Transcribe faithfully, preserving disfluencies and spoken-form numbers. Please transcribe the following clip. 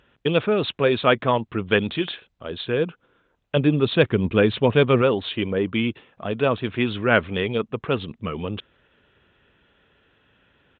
"In the first place, I can't prevent it," I said, "and in the second place, whatever else he may be, I doubt if he's ravening at the present moment."